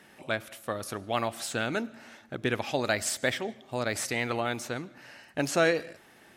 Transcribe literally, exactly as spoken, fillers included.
left for a sort of one-off sermon, a bit of a holiday special, holiday standalone sermon. And so